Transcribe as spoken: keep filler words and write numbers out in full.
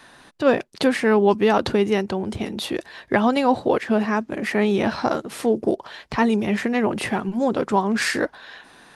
对，就是我比较推荐冬天去。然后那个火车它本身也很复古，它里面是那种全木的装饰，